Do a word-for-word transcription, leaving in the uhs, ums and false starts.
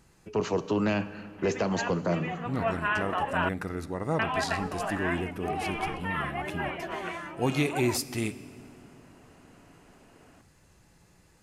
Por fortuna le estamos contando. No, bueno, claro que tendrían que resguardarlo, pues es un testigo directo de los hechos, ¿no? Imagínate. Oye, este...